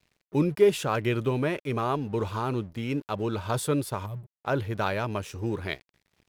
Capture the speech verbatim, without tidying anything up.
ان کے شاگردوں میں امام برہان الدین ابو الحسن صاحب الہدایہ مشہور ہیں۔